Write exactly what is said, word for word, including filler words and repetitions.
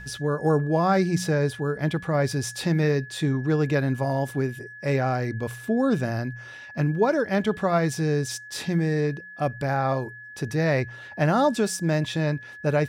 Or, or why, he says, were enterprises timid to really get involved with A I before then? And what are enterprises timid about today? And I'll just mention that I